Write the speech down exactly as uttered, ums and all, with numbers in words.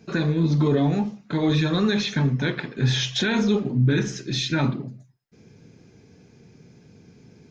temu z górą, koło Zielonych Świątek, sczezł bez śladu.